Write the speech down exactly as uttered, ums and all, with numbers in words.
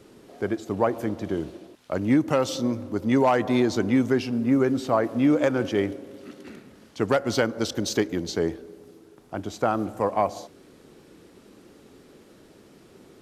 that it's the right thing to do. A new person with new ideas, a new vision, new insight, new energy to represent this constituency and to stand for us.